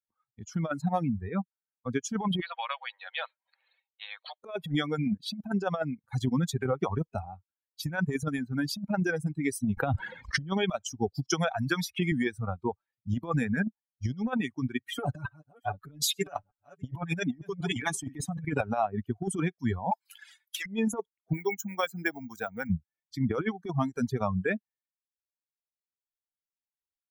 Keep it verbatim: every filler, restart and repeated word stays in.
출마한 상황인데요. 어제 출범식에서 뭐라고 했냐면 예, 국가 경영은 심판자만 가지고는 제대로 하기 어렵다. 지난 대선에서는 심판자를 선택했으니까 균형을 맞추고 국정을 안정시키기 위해서라도 이번에는 유능한 일꾼들이 필요하다. 아, 그런 식이다. 이번에는 일꾼들이 일할 수 있게 선택해달라. 이렇게 호소를 했고요. 김민석 공동총괄 선대본부장은 지금 열일곱 개 광역단체 가운데